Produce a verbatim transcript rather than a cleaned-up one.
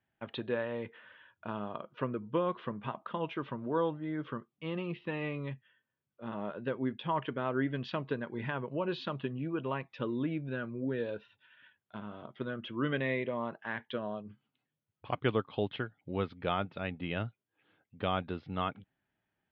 have today, uh, from the book, from pop culture, from worldview, from anything uh, that we've talked about, or even something that we haven't, what is something you would like to leave them with uh, for them to ruminate on, act on? Popular culture was God's idea. God does not